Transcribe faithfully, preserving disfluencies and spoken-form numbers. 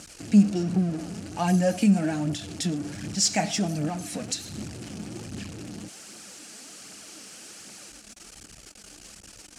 people who are lurking around to just catch you on the wrong foot.